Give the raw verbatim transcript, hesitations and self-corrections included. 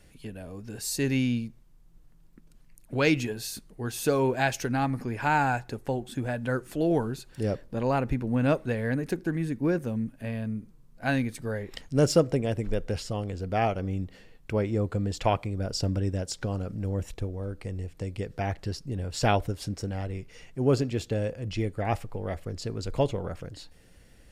you know, the city wages were so astronomically high to folks who had dirt floors yep. that a lot of people went up there and they took their music with them, and I think it's great. And that's something I think that this song is about. I mean, Dwight Yoakam is talking about somebody that's gone up north to work, and if they get back to, you know, south of Cincinnati, it wasn't just a, a geographical reference, it was a cultural reference.